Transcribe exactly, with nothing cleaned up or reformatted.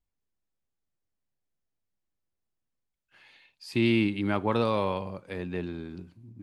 Sí, y me acuerdo el del,